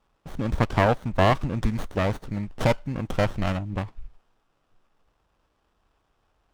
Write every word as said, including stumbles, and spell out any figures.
und verkaufen Waren und Dienstleistungen, chatten und treffen einander.